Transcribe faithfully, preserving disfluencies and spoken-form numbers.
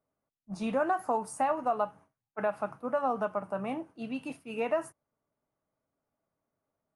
Girona fou seu de la prefectura del departament i Vic i Figueres